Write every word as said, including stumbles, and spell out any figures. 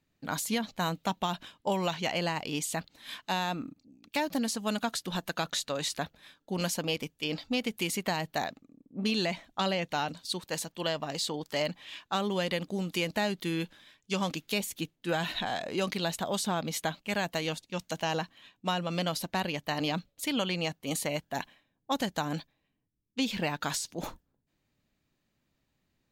asia. Tämä on tapa olla ja elää iissä. Ähm, käytännössä vuonna kaksituhattakaksitoista kunnassa mietittiin, mietittiin sitä, että mille aletaan suhteessa tulevaisuuteen. Alueiden, kuntien täytyy johonkin keskittyä, äh, jonkinlaista osaamista kerätä, jotta täällä maailman menossa pärjätään. Ja silloin linjattiin se, että otetaan vihreä kasvu